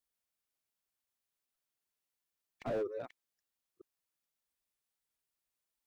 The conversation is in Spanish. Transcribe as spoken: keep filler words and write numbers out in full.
A ver, vea.